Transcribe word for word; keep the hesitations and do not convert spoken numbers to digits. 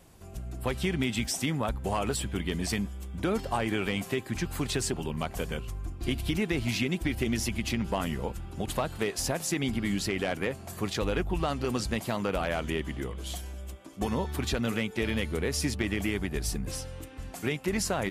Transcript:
Fakir Magic Steamvac buharlı süpürgemizin dört ayrı renkte küçük fırçası bulunmaktadır. Etkili ve hijyenik bir temizlik için banyo, mutfak ve sert zemin gibi yüzeylerde fırçaları kullandığımız mekanları ayarlayabiliyoruz. Bunu fırçanın renklerine göre siz belirleyebilirsiniz. Renkleri sayesinde